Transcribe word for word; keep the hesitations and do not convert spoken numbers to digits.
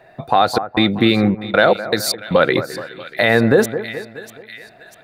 possibly being put out by somebody. And this